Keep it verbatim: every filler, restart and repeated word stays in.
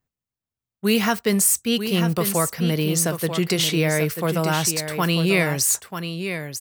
We have been speaking have before been committees speaking of the judiciary for the last twenty years.